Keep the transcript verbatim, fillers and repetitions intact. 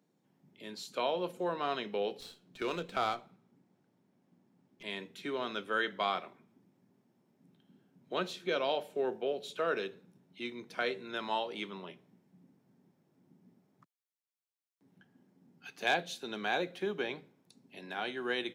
Install the four mounting bolts, two on the top and two on the very bottom. Once you've got all four bolts started, you can tighten them all evenly. Attach the pneumatic tubing, and now you're ready to